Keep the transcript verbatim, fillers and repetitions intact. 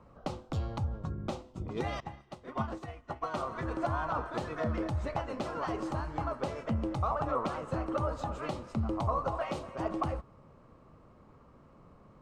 Yeah, we wanna shake the world with the turn of fifty, baby. Check out the new lights, stand with my baby. Open your eyes and close your dreams. Hold the faith, that fight.